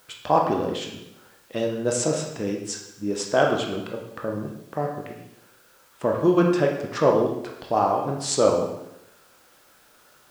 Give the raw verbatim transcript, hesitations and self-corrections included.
population and necessitates the establishment of permanent property. For who would take the trouble to plow and sow